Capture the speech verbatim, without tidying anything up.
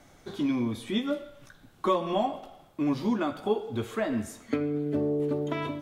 Qui nous suivent, comment on joue l'intro de Friends.